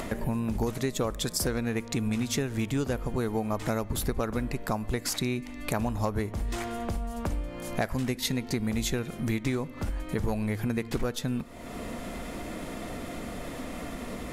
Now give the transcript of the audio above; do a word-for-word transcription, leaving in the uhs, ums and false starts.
এখন গোদরেজ অর্চার্ড সেভেনের একটি মিনিচার ভিডিও দেখাবো এবং আপনারা বুঝতে পারবেন ঠিক কমপ্লেক্সটি কেমন হবে। এখন দেখছেন একটি মিনিচার ভিডিও এবং এখানে দেখতে পাচ্ছেন